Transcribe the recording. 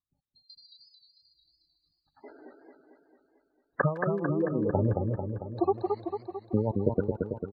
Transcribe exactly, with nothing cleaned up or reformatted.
かわいい。